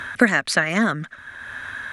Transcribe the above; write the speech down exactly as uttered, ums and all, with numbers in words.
Perhaps I am.